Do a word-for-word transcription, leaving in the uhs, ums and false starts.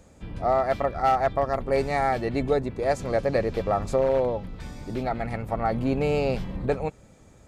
uh, Apple, uh, Apple CarPlay-nya. Jadi gue G P S ngeliatnya dari tip langsung. Jadi nggak main handphone lagi nih. Dan